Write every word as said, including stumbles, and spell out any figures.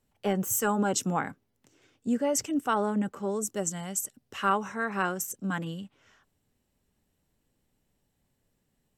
and so much more. You guys can follow Nicole's business, Pow Her House Money,